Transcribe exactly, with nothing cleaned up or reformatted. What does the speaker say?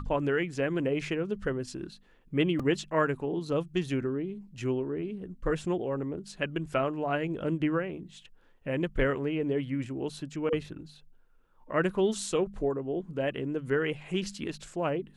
Upon their examination of the premises, many rich articles of bijouterie, jewelry, and personal ornaments had been found lying underanged, and apparently in their usual situations. Articles so portable that in the very hastiest flight